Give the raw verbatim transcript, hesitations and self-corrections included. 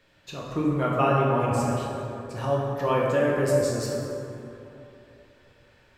to improving our value mindset to help drive their businesses